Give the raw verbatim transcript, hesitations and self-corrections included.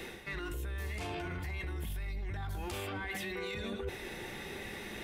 Ain't a thing, there ain't a thing that will frighten you.